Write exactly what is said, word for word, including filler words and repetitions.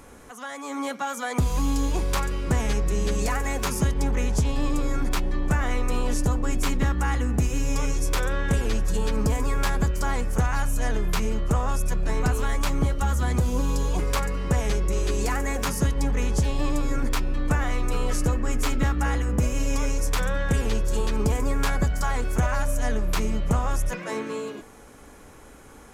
Позвони мне, позвони, бэйби, я найду сотню причин. Пойми, чтобы тебя полюбить. Прикинь, мне не надо твоих фраз о любви, просто пойми. Позвони мне, позвони, бэйби, я найду сотню причин. Пойми, чтобы тебя полюбить. Прикинь, мне не надо твоих фраз о любви, просто пойми.